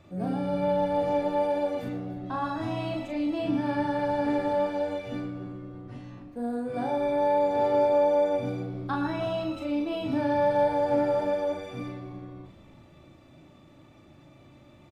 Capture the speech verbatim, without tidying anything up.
Love, I'm dreaming of the love I'm dreaming of.